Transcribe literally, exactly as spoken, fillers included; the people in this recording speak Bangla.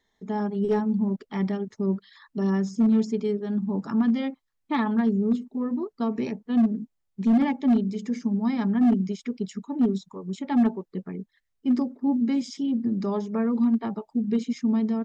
এটা ইয়াং হোক, অ্যাডাল্ট হোক বা সিনিয়র সিটিজেন হোক, আমাদের হ্যাঁ আমরা ইউজ করব, তবে একটা দিনের একটা নির্দিষ্ট সময় আমরা নির্দিষ্ট কিছুক্ষণ ইউজ করব, সেটা আমরা করতে পারি। কিন্তু খুব বেশি দশ বারো ঘন্টা বা খুব বেশি সময় দেওয়ার